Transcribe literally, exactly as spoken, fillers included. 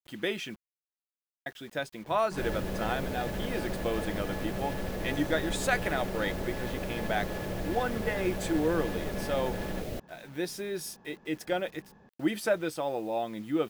incubation, actually testing positive at the time, and now he is exposing other people, and you've got your second outbreak because you came back one day too early. And so uh, this is, it, it's gonna, it's, we've said this all along, and you have